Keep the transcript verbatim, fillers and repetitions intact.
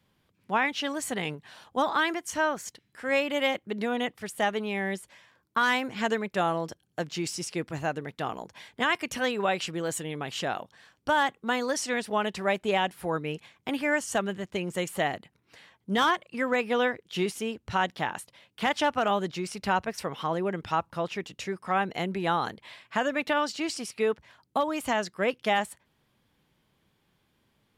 Why aren't you listening? Well, I'm its host. Created it, been doing it for seven years. I'm Heather McDonald of Juicy Scoop with Heather McDonald. Now, I could tell you why you should be listening to my show, but my listeners wanted to write the ad for me, and here are some of the things they said. Not your regular juicy podcast. Catch up on all the juicy topics from Hollywood and pop culture to true crime and beyond. Heather McDonald's Juicy Scoop always has great guests.